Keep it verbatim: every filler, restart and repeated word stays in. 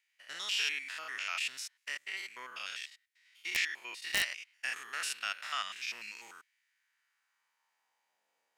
and I'll show you cover options that fit your budget. Get your quote today at Progressive dot com to join the order.